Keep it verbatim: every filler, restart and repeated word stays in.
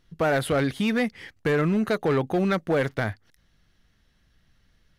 para su aljibe, pero nunca colocó una puerta.